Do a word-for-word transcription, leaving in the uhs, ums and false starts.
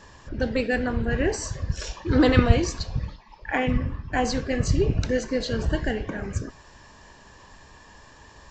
the bigger number is minimized, and as you can see, this gives us the correct answer.